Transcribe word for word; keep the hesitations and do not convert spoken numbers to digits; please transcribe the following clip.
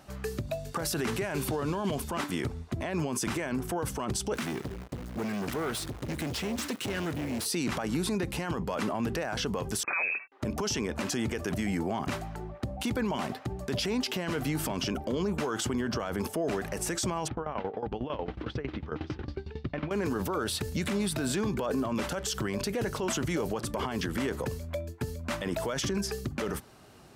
Press it again for a normal front view, and once again for a front split view. When in reverse, you can change the camera view you see by using the camera button on the dash above the screen and pushing it until you get the view you want. Keep in mind, the change camera view function only works when you're driving forward at six miles per hour or below for safety purposes. And when in reverse, you can use the zoom button on the touchscreen to get a closer view of what's behind your vehicle. Any questions? Go to